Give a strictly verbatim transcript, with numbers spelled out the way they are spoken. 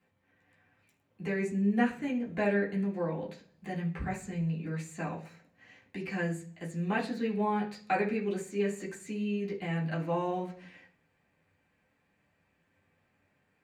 There is nothing better in the world than impressing yourself, because as much as we want other people to see us succeed and evolve,